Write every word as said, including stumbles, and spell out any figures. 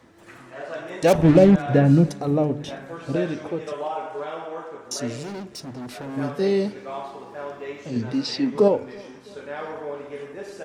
Double life, they are not allowed. Really quote. This is it, and then from there, and this you go.